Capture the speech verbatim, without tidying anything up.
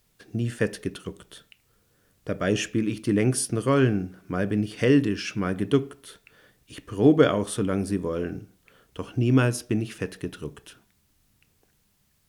nie fett gedruckt. Dabei spiel ich die längsten Rollen, mal bin ich heldisch, mal geduckt. Ich probe auch, solang sie wollen, doch niemals bin ich fett gedruckt.